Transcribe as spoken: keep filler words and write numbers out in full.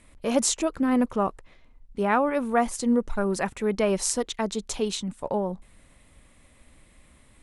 It had struck nine o'clock, the hour of rest and repose after a day of such agitation for all.